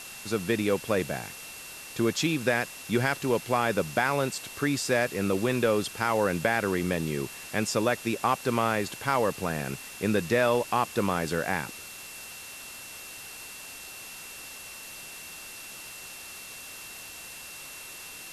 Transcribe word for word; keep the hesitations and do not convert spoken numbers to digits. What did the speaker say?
of video playback. To achieve that, you have to apply the balanced preset in the Windows Power and Battery menu and select the optimized power plan in the Dell Optimizer app.